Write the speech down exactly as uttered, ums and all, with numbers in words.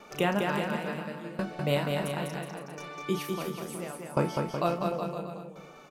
gerne mehr. Ich freue mich sehr auf euch.